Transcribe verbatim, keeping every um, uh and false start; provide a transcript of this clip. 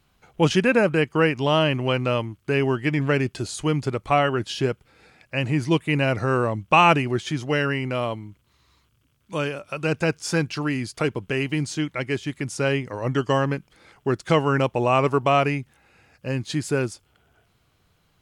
Well, she did have that great line when um, they were getting ready to swim to the pirate ship, and he's looking at her um, body where she's wearing um, like uh, that that centuries type of bathing suit, I guess you can say, or undergarment, where it's covering up a lot of her body. And she says,